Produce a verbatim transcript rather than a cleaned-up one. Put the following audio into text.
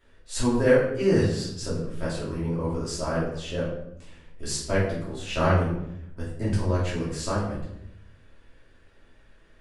So there is, said the professor, leaning over the side of the ship, his spectacles shining with intellectual excitement.